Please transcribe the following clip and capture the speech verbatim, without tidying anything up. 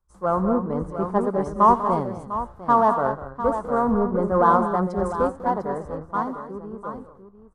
slow movements because of their small fins. However, this slow movement allows them to escape predators and find food easily.